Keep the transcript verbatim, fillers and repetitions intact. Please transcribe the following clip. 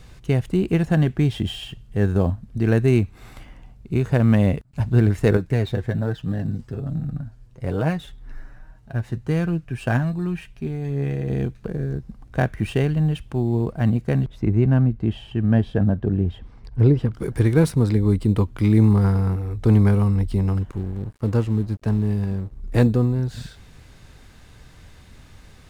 Και αυτοί ήρθαν επίσης εδώ. Δηλαδή είχαμε απελευθερωτές αφενός με τον Ελλάς, αφετέρου τους Άγγλους και ε, κάποιους Έλληνες που ανήκαν στη δύναμη της Μέσης Ανατολής. Αλήθεια, περιγράστε μας λίγο εκείνο το κλίμα των ημερών εκείνων που φαντάζομαι ότι ήταν έντονες.